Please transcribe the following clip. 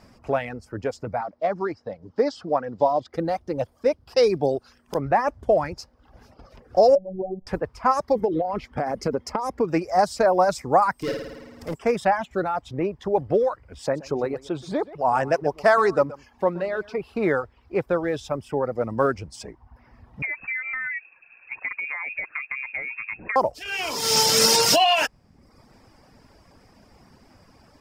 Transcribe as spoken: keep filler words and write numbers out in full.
plans for just about everything. This one involves connecting a thick cable from that point all the way to the top of the launch pad, to the top of the S L S rocket, in case astronauts need to abort. Essentially, it's a zip line that will carry them from there to here if there is some sort of an emergency. Two, one.